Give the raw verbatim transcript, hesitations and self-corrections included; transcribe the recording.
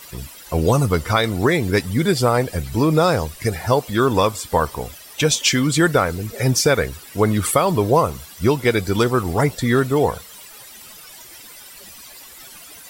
A one-of-a-kind ring that you design at Blue Nile can help your love sparkle. Just choose your diamond and setting. When you've found the one, you'll get it delivered right to your door.